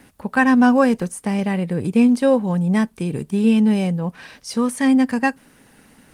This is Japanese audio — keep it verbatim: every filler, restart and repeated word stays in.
子から孫へと伝えられる遺伝情報になっている ディーエヌエー の詳細な科学